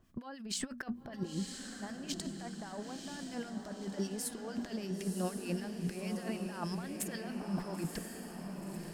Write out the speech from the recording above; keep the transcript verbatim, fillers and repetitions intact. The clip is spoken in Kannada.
ಫುಟ್ಬಾಲ್ ವಿಶ್ವಕಪ್ಪಲ್ಲಿ ನನ್ನಿಷ್ಟ ತಂಡ ಒಂದಾದ್ಮೇಲೆ ಒಂದು ಪಂದ್ಯದಲ್ಲಿ ಸೋಲ್ತಲೇ ಇದ್ದಿದ್ದು ನೋಡಿ ನಂಗೆ ಬೇಜಾರಿಂದ ಮನಸ್ಸೆಲ್ಲ ಕುಗ್ಗಿ ಹೋಗಿತ್ತು.